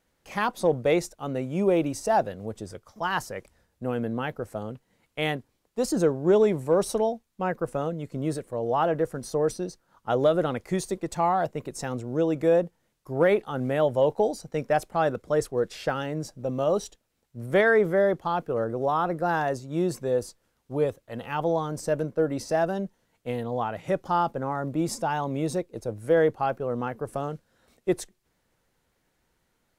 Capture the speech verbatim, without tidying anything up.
capsule based on the U eighty-seven, which is a classic Neumann microphone. And this is a really versatile microphone. You can use it for a lot of different sources. I love it on acoustic guitar. I think it sounds really good. Great on male vocals. I think that's probably the place where it shines the most. Very, very popular. A lot of guys use this with an Avalon seven thirty-seven and a lot of hip hop and R and B style music. It's a very popular microphone. It's